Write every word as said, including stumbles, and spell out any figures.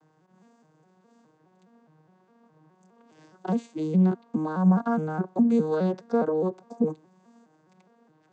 Афина, мама, она убивает коробку.